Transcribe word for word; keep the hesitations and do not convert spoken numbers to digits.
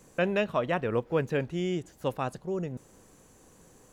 นั้นนั้นขออนุญาตเดี๋ยวรบกวนเชิญที่โซฟาสักครู่หนึ่ง